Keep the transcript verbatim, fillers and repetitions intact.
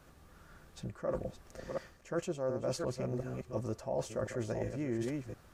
It's incredible. Churches are the best looking of the tall structures they have used.